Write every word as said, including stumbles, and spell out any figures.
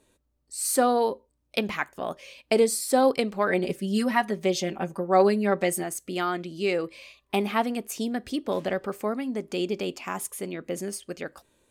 so impactful. It is so important if you have the vision of growing your business beyond you and having a team of people that are performing the day-to-day tasks in your business with your clients.